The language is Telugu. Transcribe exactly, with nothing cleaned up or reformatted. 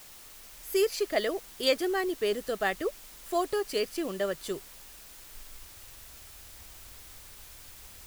శీర్షికలో యజమాని పేరుతో పాటు ఫోటో చేర్చి ఉండవచ్చు.